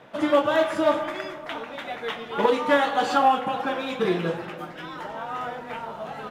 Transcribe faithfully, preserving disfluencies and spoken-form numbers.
Ultimo pezzo, dopodiché lasciamo il palco ai mini drill.